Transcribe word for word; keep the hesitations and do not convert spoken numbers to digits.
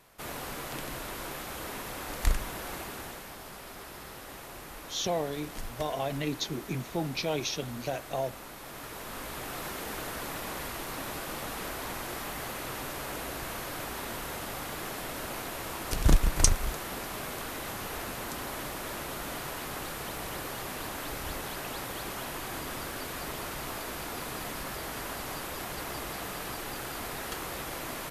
Sorry, but I need to inform Jason that I'll